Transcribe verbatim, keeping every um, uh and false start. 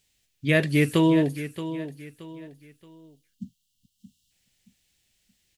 यार ये तो